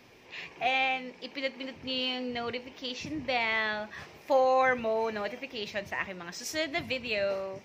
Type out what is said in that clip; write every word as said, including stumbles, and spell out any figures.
And ipinat-pinat niyo yung notification bell for more notifications sa aking mga susunod na video.